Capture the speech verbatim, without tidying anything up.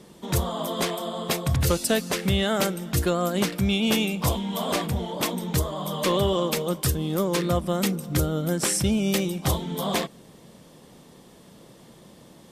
Protect me and guide me, Allahu Allah, oh, to your love and mercy, Allah.